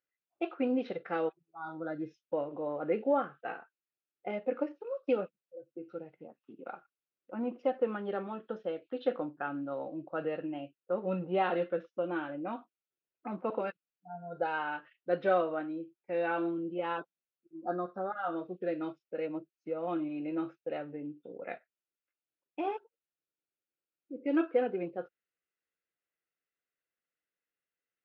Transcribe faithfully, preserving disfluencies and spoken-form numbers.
E quindi cercavo un'aula di sfogo adeguata. E per questo motivo ho scelto la scrittura creativa. Ho iniziato in maniera molto semplice comprando un quadernetto, un diario personale, no, un po' come facevamo da da giovani, che avevamo un dia annotavamo tutte le nostre emozioni, le nostre avventure. E e piano piano è diventato